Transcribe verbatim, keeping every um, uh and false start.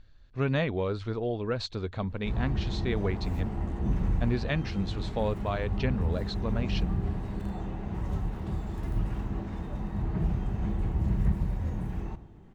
René was, with all the rest of the company, anxiously awaiting him, and his entrance was followed by a general exclamation.